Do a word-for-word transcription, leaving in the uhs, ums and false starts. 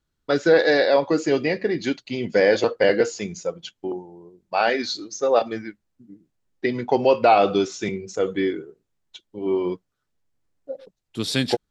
Mas é, é é uma coisa assim, eu nem acredito que inveja pega assim, sabe? Tipo, mas, sei lá, me- tem me incomodado, assim, sabe? Tipo, Tu sente